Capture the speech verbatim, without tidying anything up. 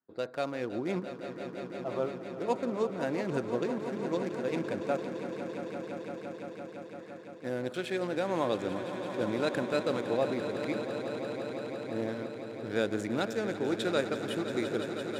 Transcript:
אותה כמה אירועים, אבל באופן מאוד מעניין, הדברים אפילו לא נקראים קנטטה. אני חושב שיונה גם אמר על זה משהו, שהמילה קנטטה מקורה באיטלקית, והדזיגנציה המקורית שלה הייתה פשוט באיטלקית.